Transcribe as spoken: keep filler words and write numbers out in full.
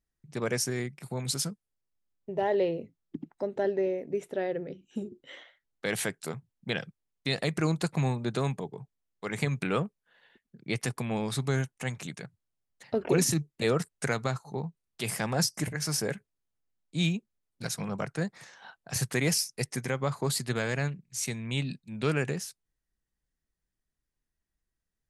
¿Te parece que juguemos eso? Dale, con tal de distraerme. Perfecto. Mira, ti- hay preguntas como de todo un poco. Por ejemplo, y esta es como súper tranquilita. Ok, ¿Cuál es el peor trabajo que jamás querrás hacer? Y, la segunda parte, ¿aceptarías este trabajo si te pagaran cien mil dólares?